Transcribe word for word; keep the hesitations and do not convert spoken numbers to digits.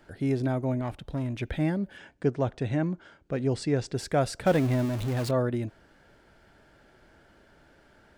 He is now going off to play in Japan. Good luck to him, but you'll see us discuss cutting him, and he has already